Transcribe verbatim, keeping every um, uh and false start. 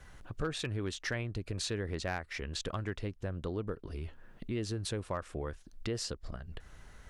A person who is trained to consider his actions, to undertake them deliberately, is, in so far forth, disciplined.